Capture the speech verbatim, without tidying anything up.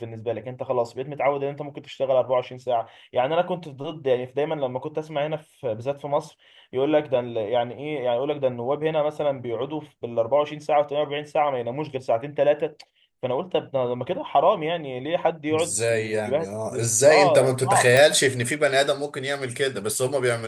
بالنسبه لك، انت خلاص بقيت متعود ان انت ممكن تشتغل اربعة وعشرين ساعه. يعني انا كنت ضد، يعني في دايما لما كنت اسمع هنا في بالذات في مصر يقول لك ده ال- يعني ايه، يعني يقول لك ده النواب هنا مثلا بيقعدوا في بال اربعة وعشرين ساعه و ثمانية واربعين ساعه ما يناموش غير ساعتين ثلاثه. فانا قلت طب ده- لما كده حرام، يعني ليه حد يقعد ازاي يعني؟ اه يبهدل؟ ازاي انت ما اه صعب. تتخيلش ان في بني ادم ممكن يعمل كده، بس هما بيعملوا